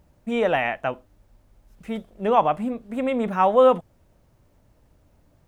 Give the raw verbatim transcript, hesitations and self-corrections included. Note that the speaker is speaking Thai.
พี่แหละแต่พี่นึกออกป่ะพี่พี่ไม่มี power